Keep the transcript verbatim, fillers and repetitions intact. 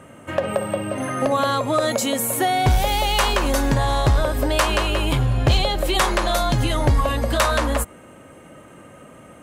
Why would you say you love me if you know you weren't gonna